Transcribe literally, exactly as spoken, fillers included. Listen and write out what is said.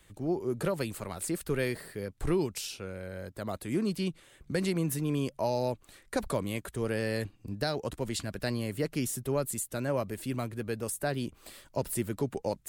growe informacje, w których prócz tematu Unity będzie między innymi o Capcomie, który dał odpowiedź na pytanie, w jakiej sytuacji stanęłaby firma, gdyby dostali opcję wykupu od